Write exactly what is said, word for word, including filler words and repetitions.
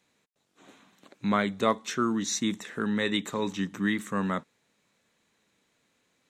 My doctor received her medical degree from a